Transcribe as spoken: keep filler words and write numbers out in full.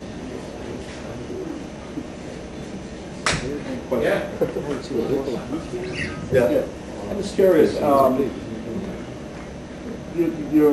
Yeah. Yeah. I'm just curious. Um, you, you're